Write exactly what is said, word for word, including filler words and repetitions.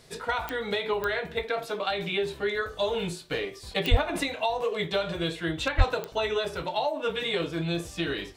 Craft room makeover and picked up some ideas for your own space. If you haven't seen all that we've done to this room, check out the playlist of all of the videos in this series.